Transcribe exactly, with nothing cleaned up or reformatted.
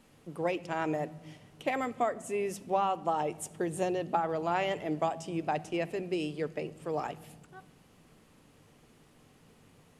great time at Cameron Park Zoo's Wild Lights, presented by Reliant and brought to you by T F M B, your Paint for Life.